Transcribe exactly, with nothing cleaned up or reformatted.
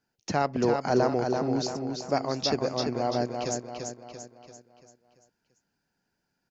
طبل و علم و کوس و آنچه به آن رود کس